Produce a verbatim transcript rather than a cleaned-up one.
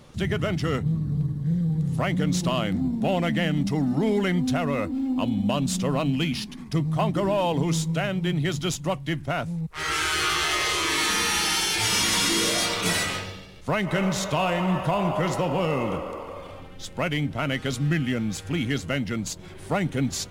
Adventure. Frankenstein, born again to rule in terror, a monster unleashed to conquer all who stand in his destructive path. Frankenstein conquers the world. Spreading panic as millions flee his vengeance, Frankenstein